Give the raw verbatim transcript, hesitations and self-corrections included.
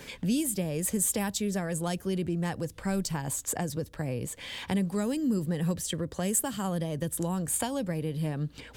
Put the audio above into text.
These days, his statues are as likely to be met with protests as with praise, and a growing movement hopes to replace the holiday that's long celebrated him